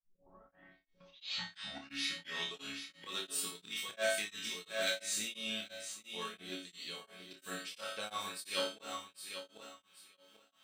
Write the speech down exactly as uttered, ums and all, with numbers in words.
Whether it's a relief package or the vaccine or any of the, you know, any different shutdowns, see how well, see how well.